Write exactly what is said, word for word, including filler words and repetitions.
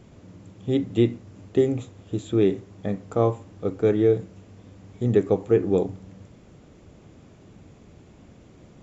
he did things his way and carved a career in the corporate world